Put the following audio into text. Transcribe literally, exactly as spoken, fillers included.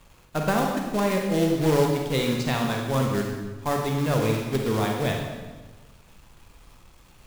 About the quiet old world decaying town I wondered, hardly knowing whither I went.